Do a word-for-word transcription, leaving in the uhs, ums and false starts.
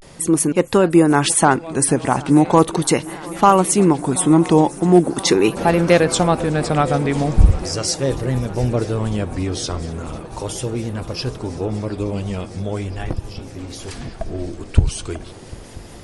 smo se, jer to je bio naš san da se vratimo kod kuće. Hvala svima koji su nam to omogućili. Za sve vreme bombardovanja bio sam na Kosovu i na početku bombardovanja moji najbliži bili su u Turskoj.